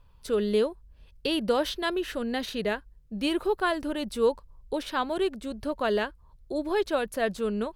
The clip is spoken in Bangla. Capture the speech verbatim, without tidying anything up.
চললেও, এই দশনামী সন্ন্যাসীরা দীর্ঘকাল ধরে যোগ ও সামরিক যুদ্ধকলা উভয় চর্চার জন্য